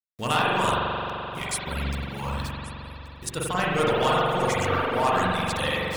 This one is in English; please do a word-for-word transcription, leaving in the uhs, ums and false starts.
What I want, he explained to the boys, is to find where the wild horses are at water these days.